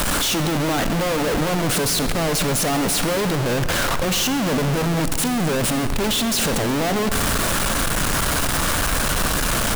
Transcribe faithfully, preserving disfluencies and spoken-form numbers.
She did not know what wonderful surprise was on its way to her, or she would have been in a fever of impatience for the letter